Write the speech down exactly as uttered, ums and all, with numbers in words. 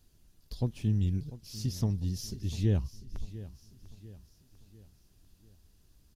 trente-huit mille six cent dix Gières